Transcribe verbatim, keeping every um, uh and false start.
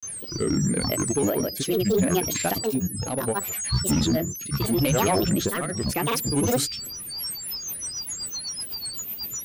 Aber ich nicht sagen, ganz bewusst.